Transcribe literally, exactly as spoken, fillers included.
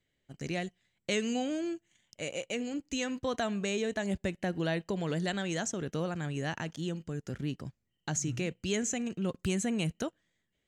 material, en un, eh, en un tiempo tan bello y tan espectacular como lo es la Navidad, sobre todo la Navidad aquí en Puerto Rico. Así uh-huh. que piensen, lo, piensen esto.